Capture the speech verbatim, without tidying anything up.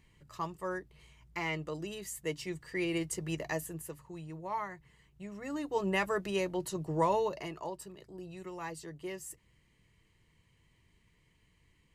comfort and beliefs that you've created to be the essence of who you are, you really will never be able to grow and ultimately utilize your gifts